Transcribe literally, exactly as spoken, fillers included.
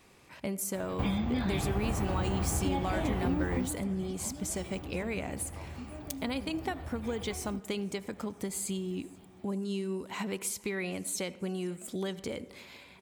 And so there's a reason why you see larger numbers in these specific areas. And I think that privilege is something difficult to see when you have experienced it, when you've lived it.